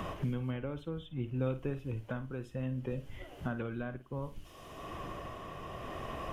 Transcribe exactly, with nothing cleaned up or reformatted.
Numerosos islotes están presentes a lo largo